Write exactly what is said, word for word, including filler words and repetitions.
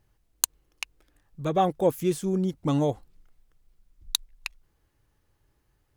Babang kof Yesu ni kpang'o.